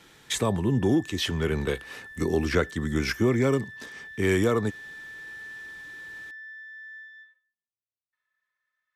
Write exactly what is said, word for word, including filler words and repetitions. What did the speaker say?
İstanbul'un doğu kesimlerinde olacak gibi gözüküyor. Yarın e, yarın